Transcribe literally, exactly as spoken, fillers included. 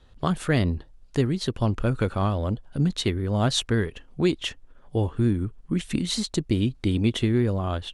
My friend, there is upon Pocock Island a materialized spirit, which, or who, refuses to be dematerialized.